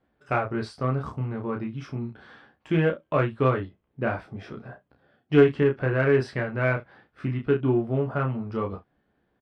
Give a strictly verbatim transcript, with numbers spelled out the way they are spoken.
قبرستان خانوادگیشون توی آیگای دفن می شدن، جایی که پدر اسکندر فیلیپ دوم هم اونجا بود.